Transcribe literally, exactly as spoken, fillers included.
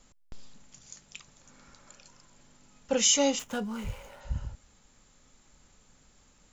прощаюсь с тобой